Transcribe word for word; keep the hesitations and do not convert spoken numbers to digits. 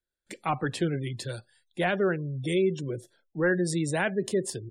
opportunity to gather and engage with rare disease advocates and